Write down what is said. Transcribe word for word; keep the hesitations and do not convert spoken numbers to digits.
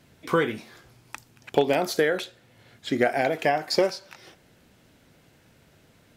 Pretty. Pull downstairs, so you got attic access.